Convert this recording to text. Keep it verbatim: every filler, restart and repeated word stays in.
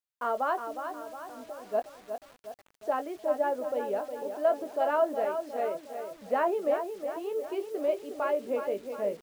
आवास अंतर्गत चालीस हजार रुपया उपलब्ध कराओल जाइत छै, जाहि मे तीन किस्त मे ई पाइ भेटैत छै।